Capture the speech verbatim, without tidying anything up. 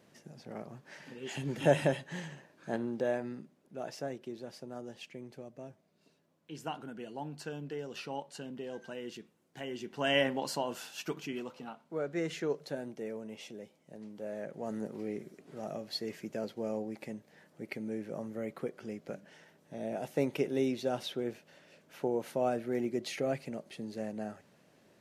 That's the right one. It is. And, uh, and um, like I say, gives us another string to our bow. Is that going to be a long-term deal, a short-term deal, play as you pay as you play, and what sort of structure are you looking at? Well, it'll be a short-term deal initially, and uh, one that we, like, obviously, if he does well, we can we can move it on very quickly. But uh, I think it leaves us with four or five really good striking options there now.